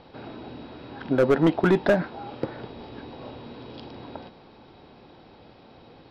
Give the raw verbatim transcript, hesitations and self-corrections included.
la vermiculita.